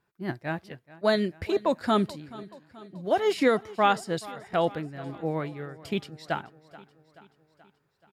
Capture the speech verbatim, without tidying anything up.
Yeah, gotcha. When people come to you, what is your process for helping them or your teaching style?